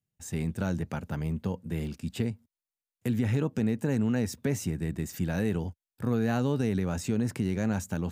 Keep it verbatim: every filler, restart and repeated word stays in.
Se entra al departamento de El Quiché. El viajero penetra en una especie de desfiladero rodeado de elevaciones que llegan hasta los